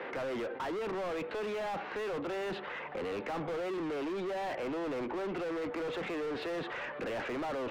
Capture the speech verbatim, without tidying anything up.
Cabello. Ayer nueva victoria cero tres en el campo del Melilla, en un encuentro en el que los ejidenses reafirmaron